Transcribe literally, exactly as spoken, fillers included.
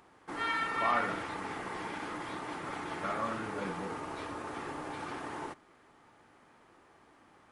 Fire. Power and label.